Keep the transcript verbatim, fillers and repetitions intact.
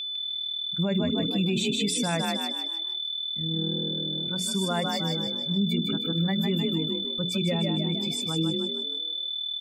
говорю такие вещи, писать, э, рассылать людям, которые надежду потеряли найти своих.